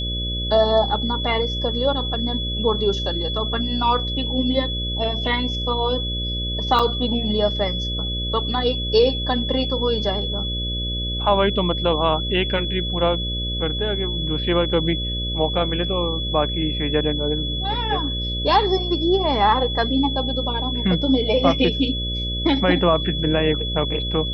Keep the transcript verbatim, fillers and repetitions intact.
अ, अपना पेरिस कर लिया और अपन ने बोर्डियोस कर लिया, तो अपन ने नॉर्थ भी घूम लिया अ, फ्रांस का और साउथ भी घूम लिया फ्रांस का, तो अपना एक एक कंट्री तो हो ही जाएगा। हाँ वही तो मतलब, हाँ एक कंट्री पूरा करते हैं, अगर दूसरी बार कभी मौका मिले तो बाकी स्विट्जरलैंड वगैरह घूम सकते हाँ, हैं। यार जिंदगी है यार, कभी ना कभी दोबारा मौका तो मिलेगा वापिस, ही। वही तो वापिस मिलना है कुछ ना कुछ तो।